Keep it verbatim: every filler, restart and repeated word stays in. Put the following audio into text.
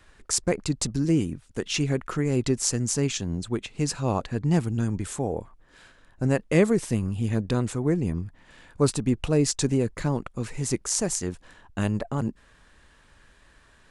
expected to believe that she had created sensations which his heart had never known before, and that everything he had done for William was to be placed to the account of his excessive and un